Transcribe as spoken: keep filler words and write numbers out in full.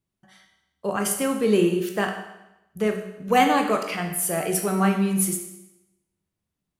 or I still believe that the when I got cancer is when my immune system